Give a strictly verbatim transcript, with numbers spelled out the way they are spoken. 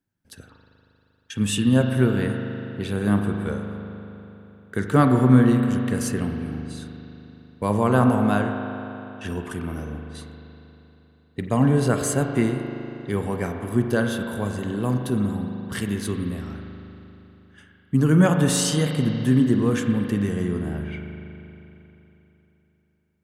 Je me suis mis à pleurer et j'avais un peu peur. Quelqu'un a grommelé que je cassais l'ambiance. Pour avoir l'air normal, j'ai repris mon avance. Les banlieusards sapaient et au regard brutal se croisaient lentement près des eaux minérales. Une rumeur de cirque et de demi-débauche montait des rayonnages.